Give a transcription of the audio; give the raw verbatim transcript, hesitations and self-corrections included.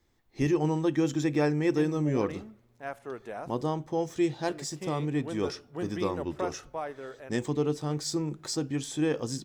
Harry onunla göz göze gelmeye dayanamıyordu. Madame Pomfrey herkesi tamir ediyor, dedi Dumbledore. Nymphadora Tonks'ın kısa bir süre aziz